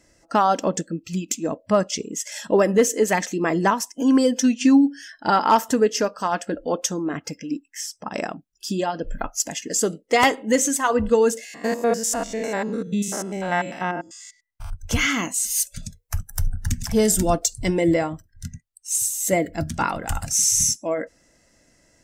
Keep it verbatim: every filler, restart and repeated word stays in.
cart or to complete your purchase. Oh, and this is actually my last email to you, uh, after which your cart will automatically expire. Kia, the product specialist. So that this is how it goes. Gasp. Here's what Emilia said about us, or